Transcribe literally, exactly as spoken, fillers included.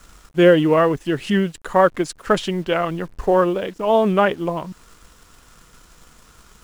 There you are with your huge carcass crushing down your poor legs all night long.